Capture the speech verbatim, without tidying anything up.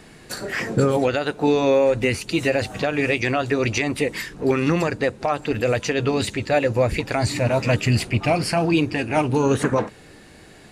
Odată cu deschiderea Spitalului Regional de Urgențe, un număr de paturi de la cele două spitale va fi transferat la acel spital sau integral se va